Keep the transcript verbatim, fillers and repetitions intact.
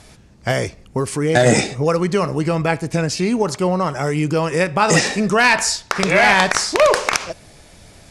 Hey, we're free agents. Hey. What are we doing? Are we going back to Tennessee? What's going on? Are you going? By the way, congrats. Congrats. Yeah. Woo.